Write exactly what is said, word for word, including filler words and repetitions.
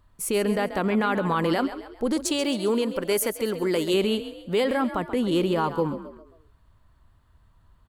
சேர்ந்த தமிழ்நாடு மாநிலம், புதுச்சேரி யூனியன் பிரதேசத்தில் உள்ள ஏரி வேல்ராம்பட்டு ஏரியாகும்.